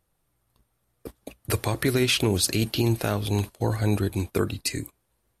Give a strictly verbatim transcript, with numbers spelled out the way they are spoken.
The population was eighteen thousand four hundred and thirty-two.